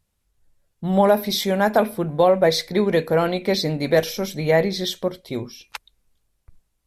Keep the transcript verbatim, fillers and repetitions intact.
Molt aficionat al futbol va escriure cròniques en diversos diaris esportius.